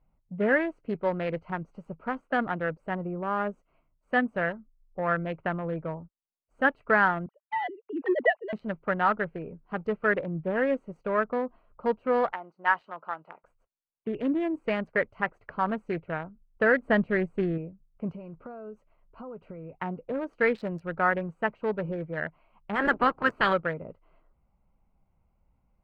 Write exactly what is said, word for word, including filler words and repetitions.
Various people made attempts to suppress them under obscenity laws, censor, or make them illegal. Such grounds and even the definition of pornography have differed in various historical, cultural, and national contexts. The Indian Sanskrit text Kama Sutra, third century C E, contained prose, poetry, and illustrations regarding sexual behavior, and the book was celebrated.